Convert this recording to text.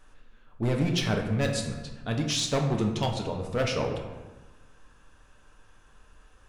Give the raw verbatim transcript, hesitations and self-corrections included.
We have each had a commencement, and each stumbled and tottered on the threshold.